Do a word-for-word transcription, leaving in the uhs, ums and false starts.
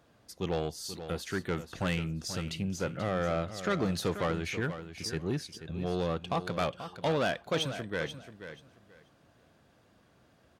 little uh, streak of playing some teams that are uh, struggling so far this year, to say the least. And we'll uh, talk about all of that. Questions from Greg.